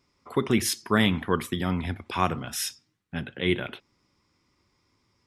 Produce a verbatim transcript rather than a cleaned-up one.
quickly sprang towards the young hippopotamus and ate it.